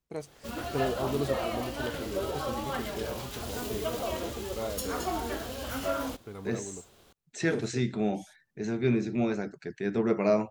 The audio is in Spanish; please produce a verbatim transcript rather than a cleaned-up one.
Pero a uno le sorprende mucho la comida. Pues te digo que hay muchas personas que dicen que la temporada lo enamora a uno. Es cierto, sí, como eso que uno dice como exacto, que tiene todo preparado.